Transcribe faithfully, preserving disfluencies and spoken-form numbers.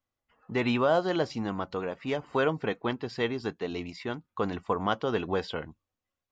Derivadas de la cinematografía fueron frecuentes series de televisión con el formato del western.